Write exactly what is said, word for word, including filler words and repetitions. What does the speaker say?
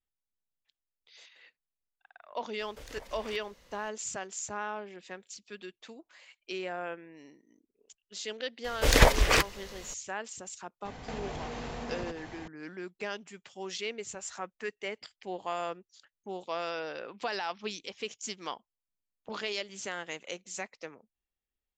Orient oriental, salsa, je fais un petit peu de tout et hem, j'aimerais bien j'aimerais bien ouvrir une salle, ça sera pas pour, heu, le le le gain du projet, mais ça sera peut-être pour, hem, pour, heu voilà, oui, effectivement, pour réaliser un rêve, exactement.